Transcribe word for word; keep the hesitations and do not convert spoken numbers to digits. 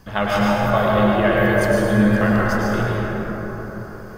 How should you fight any efforts within the context of media?